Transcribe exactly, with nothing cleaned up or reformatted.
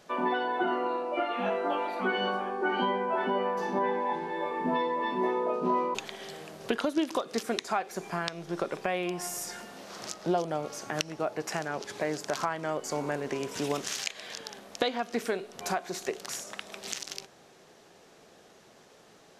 Because we've got different types of pans, we've got the bass, low notes, and we've got the tenor, which plays the high notes or melody if you want. They have different types of sticks.